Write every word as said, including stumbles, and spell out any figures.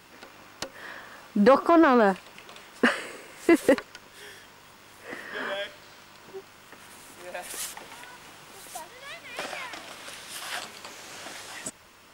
Dokonale.